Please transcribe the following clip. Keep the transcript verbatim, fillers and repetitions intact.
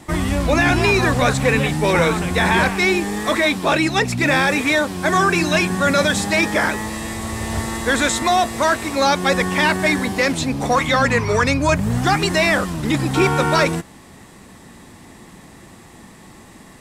Well, now neither of us get any photos. You happy? Okay, buddy, let's get out of here. I'm already late for another stakeout. There's a small parking lot by the Cafe Redemption Courtyard in Morningwood. Drop me there, and you can keep the bike.